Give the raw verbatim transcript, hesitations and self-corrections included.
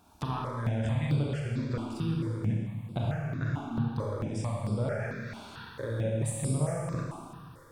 استمرار